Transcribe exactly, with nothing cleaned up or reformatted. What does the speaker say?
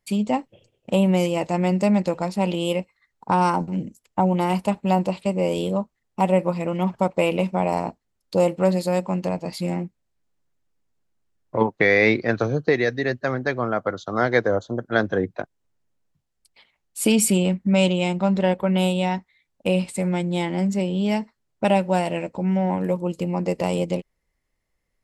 cita e inmediatamente me toca salir a, a una de estas plantas que te digo a recoger unos papeles para todo el proceso de contratación. Ok, entonces te irías directamente con la persona que te va a hacer la entrevista. Sí, sí, me iría a encontrar con ella este mañana enseguida para cuadrar como los últimos detalles del